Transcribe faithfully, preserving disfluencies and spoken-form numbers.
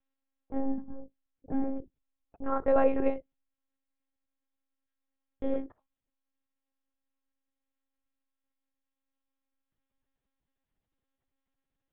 Mm, mm, no te va a ir bien. Mm,